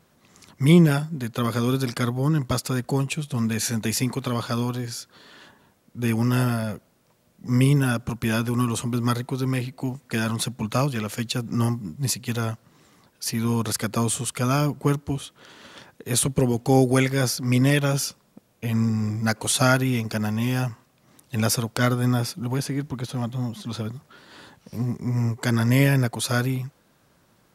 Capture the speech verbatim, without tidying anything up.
mina de trabajadores del carbón en Pasta de Conchos, donde sesenta y cinco trabajadores de una mina propiedad de uno de los hombres más ricos de México quedaron sepultados y a la fecha no han ni siquiera sido rescatados sus cuerpos. Eso provocó huelgas mineras en Nacosari, en Cananea, en Lázaro Cárdenas. Lo voy a seguir porque esto no se lo saben, ¿no? En, en Cananea, en Nacosari,